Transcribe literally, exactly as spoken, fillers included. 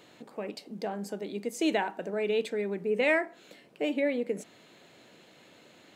quite done so that you could see that, but the right atria would be there. Okay, here you can see